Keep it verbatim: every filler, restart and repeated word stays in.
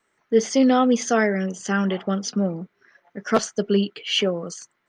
The tsunami sirens sounded once more, across the bleak shores.